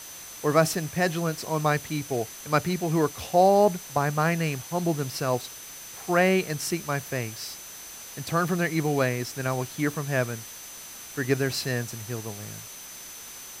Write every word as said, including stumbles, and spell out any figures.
or if I send pestilence on my people, and my people who are called by my name humble themselves, pray and seek my face, and turn from their evil ways, then I will hear from heaven, forgive their sins, and heal the land.